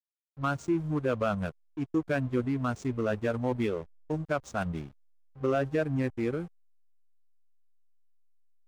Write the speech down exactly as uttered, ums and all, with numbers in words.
Masih muda banget. Itu kan Jody masih belajar mobil, ungkap Sandy. Belajar nyetir?